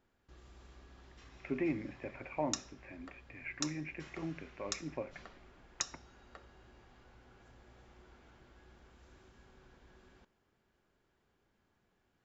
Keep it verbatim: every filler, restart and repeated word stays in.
Zudem ist er Vertrauensdozent der Studienstiftung des deutschen Volkes.